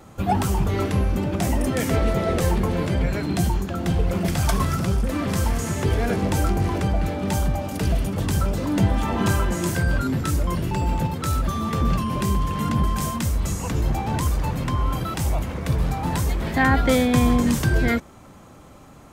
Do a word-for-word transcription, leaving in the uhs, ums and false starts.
Sa atin.